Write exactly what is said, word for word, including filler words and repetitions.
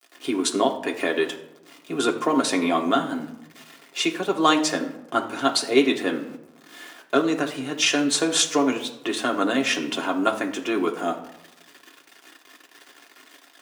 He was not pig-headed. He was a promising young man. She could have liked him and perhaps aided him, only that he had shown so strong a determination to have nothing to do with her.